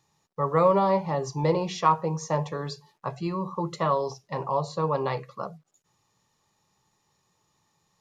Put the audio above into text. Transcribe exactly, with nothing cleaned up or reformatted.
Moroni has many shopping centers, a few hotels and also a nightclub.